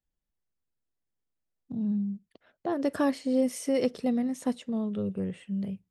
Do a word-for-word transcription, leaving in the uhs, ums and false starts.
Hımm. Ben de karşı cinsi eklemenin saçma olduğu görüşündeyim.